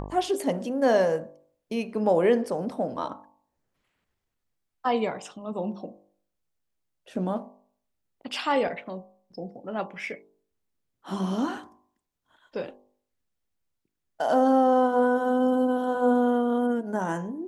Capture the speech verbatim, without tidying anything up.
他是曾经的一个某任总统吗？差一点成了总统。什么？他差一点成了总统，但他不是。啊？对。呃，男